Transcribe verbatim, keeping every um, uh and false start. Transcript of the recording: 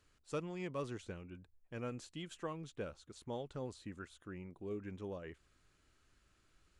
Suddenly a buzzer sounded, and on Steve Strong's desk a small teleceiver screen glowed into life.